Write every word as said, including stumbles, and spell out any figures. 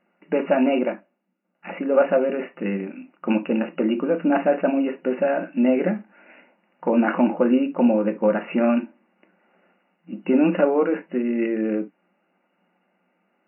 espesa negra. Así lo vas a ver este como que en las películas, una salsa muy espesa negra con ajonjolí como decoración. Y tiene un sabor este